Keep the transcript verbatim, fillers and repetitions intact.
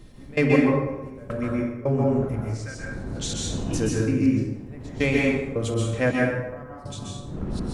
You may want that we own a set of in exchange for those ten